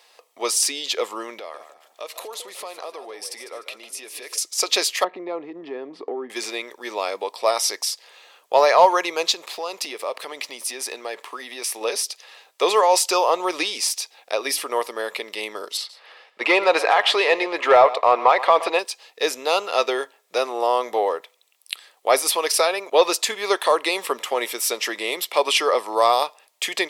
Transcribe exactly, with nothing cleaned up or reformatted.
was Siege of Rundar. Of course, we find other ways to get our Knizia fix, such as tracking down hidden gems or revisiting reliable classics. While I already mentioned plenty of upcoming Knizias in my previous list, those are all still unreleased, at least for North American gamers. The game that is actually ending the drought on my continent is none other than Longboard. Why is this one exciting? Well, this tubular card game from twenty-fifth Century Games, publisher of Ra, Tutankhamun,